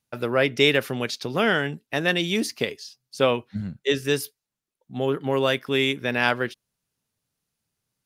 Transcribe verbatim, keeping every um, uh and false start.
have the right data from which to learn, and then a use case. So mm-hmm. is this more, more likely than average